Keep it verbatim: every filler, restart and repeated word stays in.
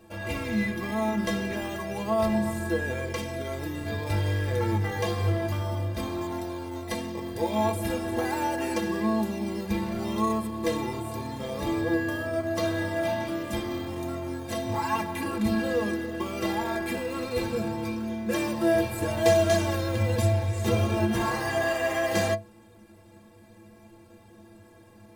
Even got one second away across the crowded room was close enough. I could look, but I could never touch. So tonight